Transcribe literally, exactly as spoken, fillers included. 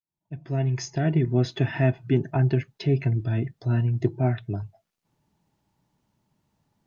A planning study was to have been undertaken by Planning Department.